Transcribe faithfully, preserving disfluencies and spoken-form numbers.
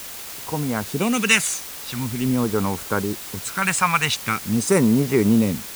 小宮浩信です。霜降り明星のお二人、お疲れ様でした。にせんにじゅうにねん